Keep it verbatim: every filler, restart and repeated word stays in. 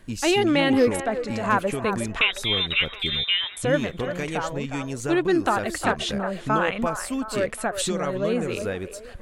Are you a man who expected to have his things packed? Servant would have been thought exceptionally fine or exceptionally lazy.